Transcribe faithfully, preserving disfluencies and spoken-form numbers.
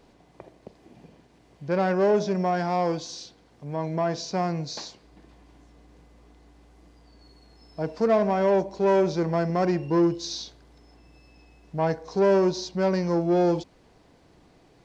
Then I rose in my house among my sons. I put on my old clothes and my muddy boots, my clothes smelling of wolves.